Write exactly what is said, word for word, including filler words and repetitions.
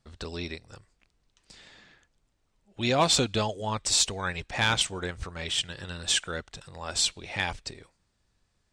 of deleting them. We also don't want to store any password information in a script unless we have to.